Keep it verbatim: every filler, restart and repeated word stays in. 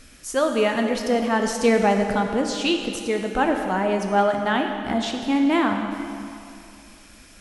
Sylvia understood how to steer by the compass. She could steer the butterfly as well at night as she can now.